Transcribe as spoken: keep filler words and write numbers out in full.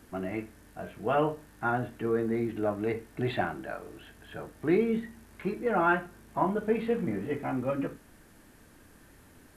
money as well as doing these lovely glissandos. So please keep your eye on the piece of music I'm going to